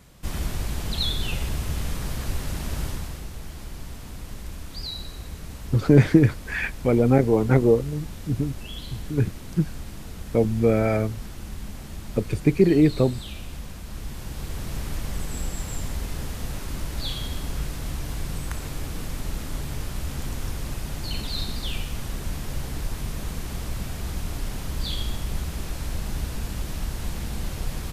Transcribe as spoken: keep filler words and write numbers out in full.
ولا نجوى نجوى. طب آه، طب تفتكر ايه؟ طب